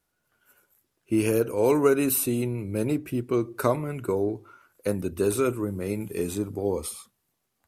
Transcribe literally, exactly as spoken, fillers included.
He had already seen many people come and go, and the desert remained as it was.